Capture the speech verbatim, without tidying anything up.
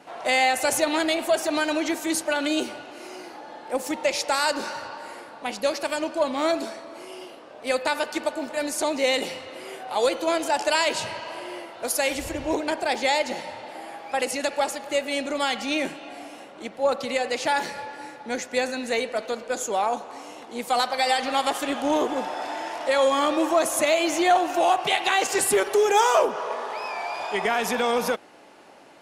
É, essa semana aí foi uma semana muito difícil para mim. Eu fui testado, mas Deus estava no comando e eu estava aqui para cumprir a missão dele. Há oito anos atrás, eu saí de Friburgo na tragédia, parecida com essa que teve em Brumadinho. E, pô, queria deixar meus pêsames aí para todo o pessoal e falar pra galera de Nova Friburgo: eu amo vocês e eu vou pegar esse cinturão! You guys, you know,